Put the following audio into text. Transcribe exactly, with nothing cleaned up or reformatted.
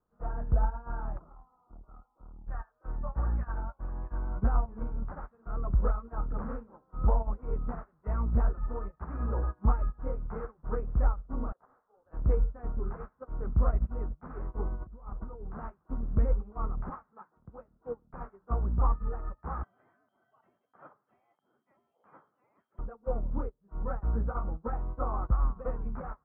That won't quit this rap, cause I'm a rap star. Belly out,